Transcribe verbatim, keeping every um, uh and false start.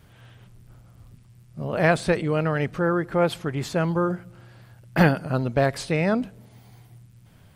I'll ask that you enter any prayer requests for December on the back stand.